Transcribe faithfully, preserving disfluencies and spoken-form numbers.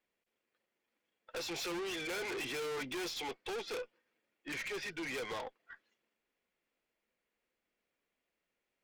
Asemsawi yellan gar urgaz d tmeṭṭut yefka-t-id ugama.